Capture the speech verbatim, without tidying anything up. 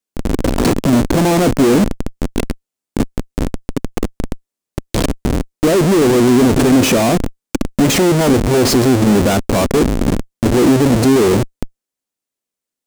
come on up here. Right here where we're going to finish off, make sure you have a pair of scissors in your back pocket. What you're going to do